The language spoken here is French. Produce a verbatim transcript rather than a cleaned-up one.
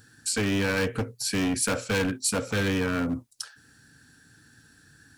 C'est, euh, écoute, c'est, ça fait, ça fait, euh,